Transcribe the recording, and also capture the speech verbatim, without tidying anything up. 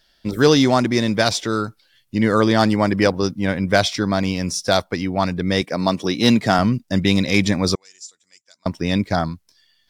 And really, you wanted to be an investor. You knew early on you wanted to be able to, you know, invest your money in stuff, but you wanted to make a monthly income, and being an agent was a way to start to make that monthly income.